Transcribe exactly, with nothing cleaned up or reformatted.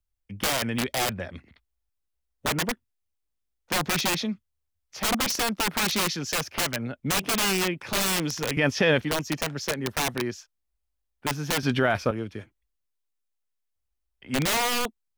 again, and you add them. What number? For appreciation? ten percent for appreciation, says Kevin. Make any claims against him if you don't see ten percent in your properties. This is his address. I'll give it to you. You know,